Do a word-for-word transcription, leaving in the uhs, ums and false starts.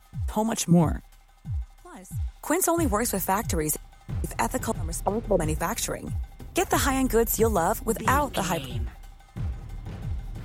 so much more. Plus, Quince only works with factories with ethical and responsible manufacturing. Get the high-end goods you'll love without the high...